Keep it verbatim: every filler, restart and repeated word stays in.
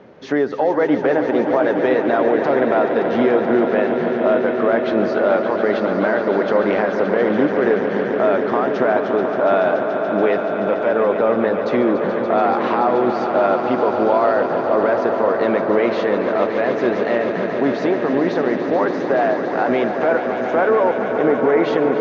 industry is already benefiting quite a bit. Now we're talking about the GEO Group and uh, the Corrections uh, Corporation of America, which already has some very lucrative uh, contracts with uh, with the federal government to uh, house uh, people who are arrested for immigration offenses. And we've seen from recent reports that, I mean, federal immigration